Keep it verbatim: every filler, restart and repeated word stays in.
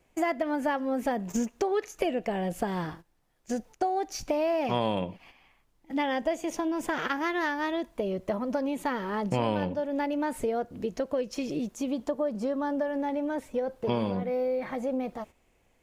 だってもさ、もうさ、ずっと落ちてるからさ、ずっと落ちて、だから私そのさ、上がる上がるって言って本当にさ、じゅうまんドルなりますよ、ビットコイン 1, いちビットコインじゅうまんドルなりますよって言われ始めた